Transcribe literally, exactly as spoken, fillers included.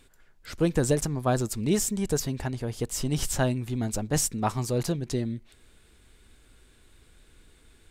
springt er seltsamerweise zum nächsten Lied, deswegen kann ich euch jetzt hier nicht zeigen, wie man es am besten machen sollte mit dem